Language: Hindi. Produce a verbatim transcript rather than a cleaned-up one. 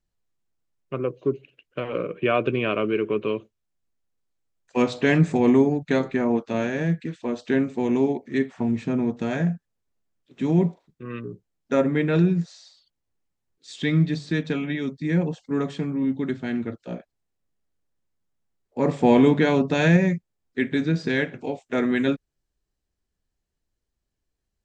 मतलब कुछ अ, याद नहीं आ रहा मेरे को तो। फर्स्ट एंड फॉलो क्या क्या होता है कि फर्स्ट एंड फॉलो एक फंक्शन होता है जो हम्म। टर्मिनल स्ट्रिंग जिससे चल रही होती है उस प्रोडक्शन रूल को डिफाइन करता है। और फॉलो क्या होता है, it is a set of terminal